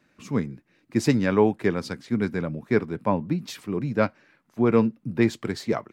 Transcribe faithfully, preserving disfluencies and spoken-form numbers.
Swain, que señaló que las acciones de la mujer de Palm Beach, Florida, fueron despreciables.